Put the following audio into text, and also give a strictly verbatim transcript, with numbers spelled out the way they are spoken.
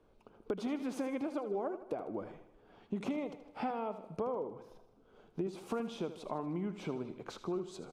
But James is saying it doesn't work that way. You can't have both. These friendships are mutually exclusive.